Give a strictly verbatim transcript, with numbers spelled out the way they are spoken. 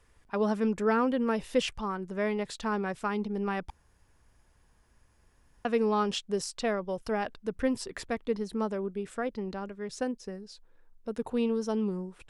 I will have him drowned in my fish pond the very next time I find him in my apartment. Having launched this terrible threat, the prince expected his mother would be frightened out of her senses, but the queen was unmoved.